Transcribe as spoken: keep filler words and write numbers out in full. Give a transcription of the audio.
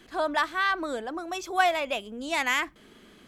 เทอมละห้าหมื่นแล้วมึงไม่ช่วยอะไรเด็กอย่างเงี้ยนะ